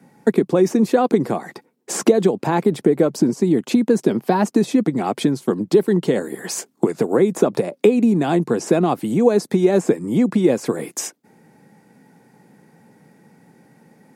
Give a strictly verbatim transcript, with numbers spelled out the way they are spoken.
Marketplace and shopping cart. Schedule package pickups and see your cheapest and fastest shipping options from different carriers, with rates up to eighty-nine percent off U S P S and U P S rates.